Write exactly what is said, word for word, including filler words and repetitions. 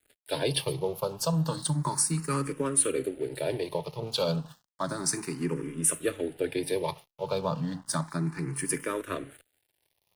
解除部分針對中國施加嘅關稅嚟到緩解美國嘅通脹。拜登星期二六月二十一號對記者話：我計劃與習近平主席交談。